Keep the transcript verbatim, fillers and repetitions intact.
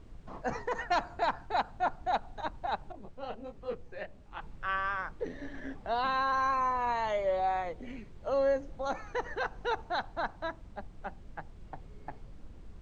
Mano do céu. Ai, ai. O respo...